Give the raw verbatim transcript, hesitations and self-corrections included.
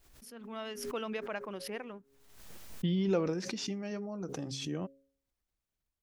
alguna vez Colombia para conocerlo. Y la verdad es que sí me ha llamado la atención.